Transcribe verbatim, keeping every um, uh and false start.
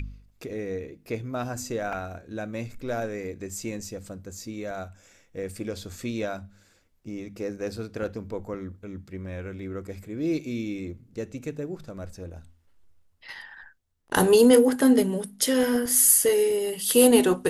que, que es más hacia la mezcla de, de ciencia, fantasía, eh, filosofía, y que de eso se trata un poco el, el primer libro que escribí. ¿Y, y a ti qué te gusta, Marcela? A mí me gustan de muchos eh, géneros,